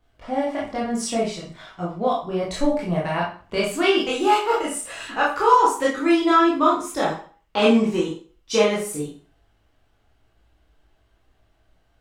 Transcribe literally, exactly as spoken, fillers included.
Perfect demonstration of what we are talking about this week. Yes, of course, the green-eyed monster. Envy, jealousy.